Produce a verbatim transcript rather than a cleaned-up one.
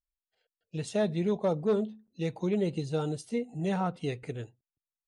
Li ser dîroka gund lêkolînekî zanistî ne hatiye kirin.